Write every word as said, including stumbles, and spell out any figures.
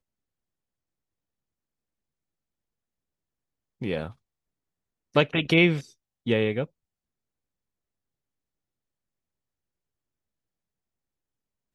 Yeah. Like they gave yeah, yeah, go.